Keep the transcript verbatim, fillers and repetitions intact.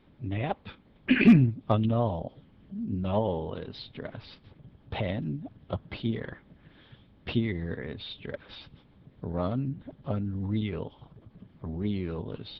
Nap, annul. Null is stressed. Pen, appear. Peer is stressed. Run, unreal. Real is